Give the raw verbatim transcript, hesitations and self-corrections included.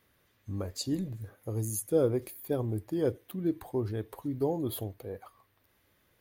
Mathilde résista avec fermeté à tous les projets prudents de son père.